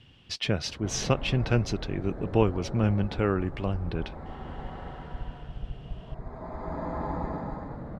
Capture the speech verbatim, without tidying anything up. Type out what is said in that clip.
his chest with such intensity that the boy was momentarily blinded.